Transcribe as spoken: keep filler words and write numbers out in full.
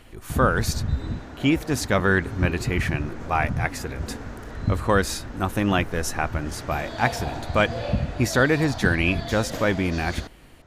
First, Keith discovered meditation by accident. Of course, nothing like this happens by accident, but he started his journey just by being naturally